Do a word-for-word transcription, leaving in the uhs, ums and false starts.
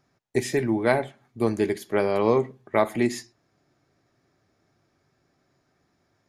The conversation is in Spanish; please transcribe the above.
Es el lugar donde el explorador Raffles